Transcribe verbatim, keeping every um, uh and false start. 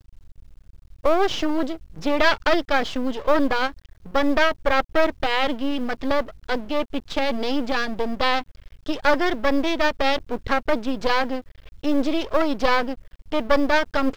ओह् शूज जेह्ड़ा हल्का शूज होंदा बंदा प्रापर पैर गी मतलब अग्गें पिच्छें नेईं जान दिंदा ऐ कि अगर बंदे दा पैर पुट्ठा भज्जी जाह्ग इंजरी होई जाह्ग ते बंदा कम